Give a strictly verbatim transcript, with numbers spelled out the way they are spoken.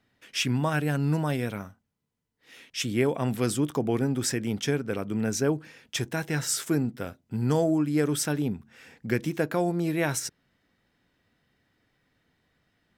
și marea nu mai era. Și eu am văzut coborându-se din cer de la Dumnezeu cetatea sfântă, noul Ierusalim, gătită ca o mireasă,